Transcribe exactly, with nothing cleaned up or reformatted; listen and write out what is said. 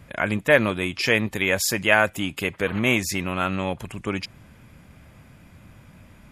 all'interno dei centri assediati che per mesi non hanno potuto ricevere